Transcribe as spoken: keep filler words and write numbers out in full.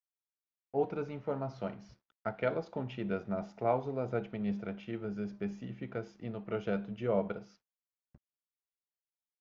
Outras informações: aquelas contidas nas cláusulas administrativas específicas e no projeto de obras.